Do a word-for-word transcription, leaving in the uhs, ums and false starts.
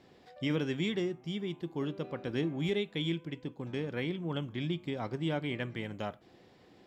இவரது வீடு தீ வைத்து கொளுத்தப்பட்டது. உயிரை கையில் பிடித்துக்கொண்டு ரயில் மூலம் டில்லிக்கு அகதியாக இடம்பெயர்ந்தார்.